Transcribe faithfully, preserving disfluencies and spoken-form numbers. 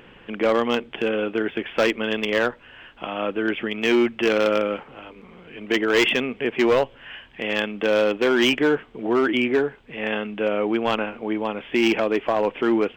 in government, uh, there's excitement in the air. Uh, there's renewed uh, um, invigoration, if you will, and uh, they're eager. We're eager, and uh, we want to we want to see how they follow through with